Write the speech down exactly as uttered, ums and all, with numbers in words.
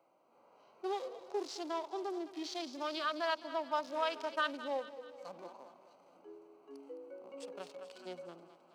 No kurczę, no on do mnie pisze i dzwoni, Amela to zauważyła i czasami go zablokował. Przepraszam, nie znam.